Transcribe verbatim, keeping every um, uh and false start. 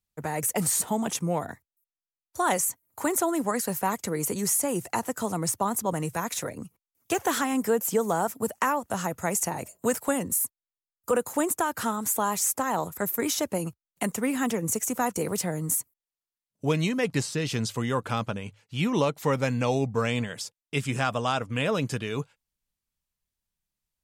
bags, and so much more. Plus, Quince only works with factories that use safe, ethical, and responsible manufacturing. Get the high-end goods you'll love without the high price tag with Quince. Go to quince.com slash style for free shipping and three sixty-five day returns. When you make decisions for your company, you look for the no-brainers. If you have a lot of mailing to do,